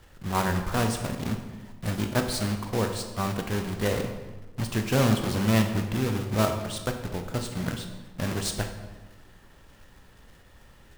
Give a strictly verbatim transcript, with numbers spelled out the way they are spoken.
modern prize fighting, and the Epsom course on the Derby Day. Mister Jones was a man who dearly loved respectable customers and respect